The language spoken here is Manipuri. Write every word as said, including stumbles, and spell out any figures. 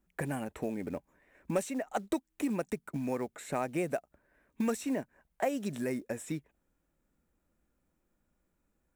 ꯀꯅꯥꯅ ꯊꯣꯡꯉꯤꯕꯅꯣ? ꯃꯁꯤꯅ ꯑꯗꯨꯛꯀꯤ ꯃꯇꯤꯛ ꯃꯣꯔꯣꯛ ꯁꯥꯒꯦꯗ! ꯃꯁꯤꯅ ꯑꯩꯒꯤ ꯂꯩ ꯑꯁꯤ